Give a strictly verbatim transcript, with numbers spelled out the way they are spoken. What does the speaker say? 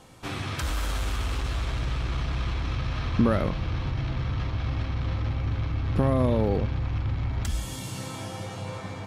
Bro. Bro.